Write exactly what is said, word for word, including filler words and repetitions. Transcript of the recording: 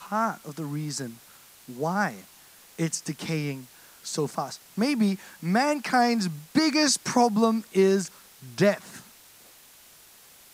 part of the reason why it's decaying so fast. Maybe mankind's biggest problem is death.